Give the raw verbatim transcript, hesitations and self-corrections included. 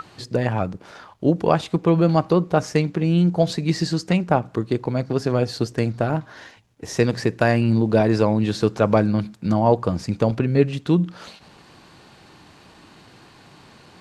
isso dá errado. O, eu acho que o problema todo tá sempre em conseguir se sustentar, porque como é que você vai se sustentar sendo que você está em lugares onde o seu trabalho não, não alcança? Então, primeiro de tudo,